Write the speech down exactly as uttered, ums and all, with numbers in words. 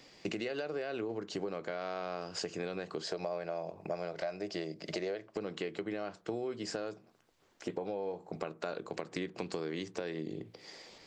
Te quería hablar de algo porque, bueno, acá se genera una discusión más o menos, más o menos grande que, que quería ver, bueno, qué, qué opinabas tú y quizás que podamos compartir, compartir puntos de vista y,